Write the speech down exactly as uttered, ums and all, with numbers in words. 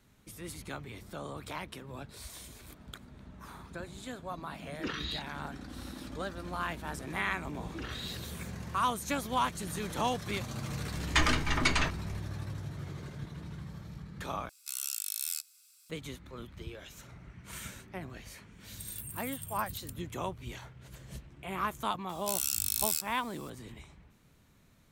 This is gonna be a solo Catkin one. Don't you just want my hair to be down? Living life as an animal. I was just watching Zootopia. Car. They just pollute the earth. Anyways, I just watched Zootopia, and I thought my whole whole family was in it.